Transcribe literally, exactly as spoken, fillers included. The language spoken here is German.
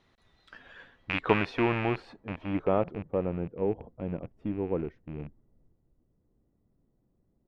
Die Kommission muss, wie Rat und Parlament auch, eine aktive Rolle spielen.